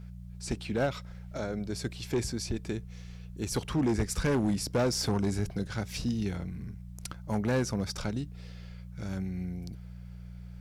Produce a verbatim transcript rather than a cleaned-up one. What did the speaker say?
séculaire euh, de ce qui fait société. Et surtout les extraits où il se base sur les ethnographies euh, anglaises en Australie. Euh,